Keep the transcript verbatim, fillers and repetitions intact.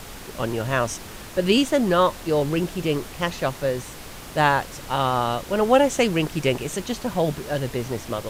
on your house. But these are not your rinky-dink cash offers that are, when, when I say rinky-dink, it's just a whole other business model.